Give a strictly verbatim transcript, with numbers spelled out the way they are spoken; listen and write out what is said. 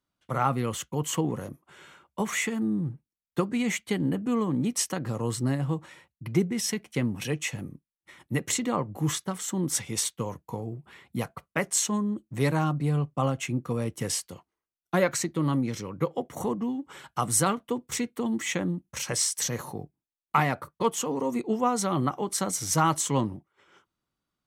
Právil s kocourem. Ovšem, to by ještě nebylo nic tak hrozného, kdyby se k těm řečem nepřidal Gustafsson s historkou, jak Petson vyráběl palačinkové těsto a jak si to namířil do obchodu a vzal to přitom všem přes střechu a jak kocourovi uvázal na ocas záclonu.